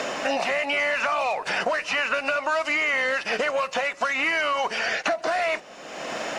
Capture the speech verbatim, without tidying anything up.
and ten years old, which is the number of years it will take for you to